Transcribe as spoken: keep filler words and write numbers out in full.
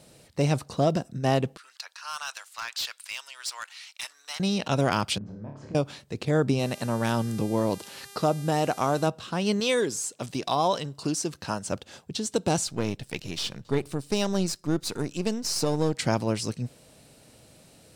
They have Club Med Punta Cana, their flagship family resort, and many other options in Mexico, the Caribbean, and around the world. Club Med are the pioneers of the all-inclusive concept, which is the best way to vacation. Great for families, groups, or even solo travelers looking